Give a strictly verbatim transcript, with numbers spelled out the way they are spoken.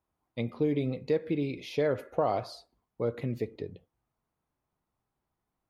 including Deputy Sheriff Price, were convicted.